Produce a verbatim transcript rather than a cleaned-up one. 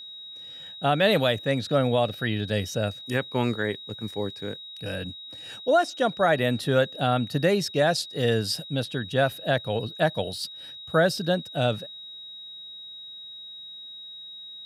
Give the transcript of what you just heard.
Um, anyway, things going well for you today, Seth? Yep, going great. Looking forward to it. Good. Well, let's jump right into it. Um, today's guest is Mister Jeff Echols, Echols, president of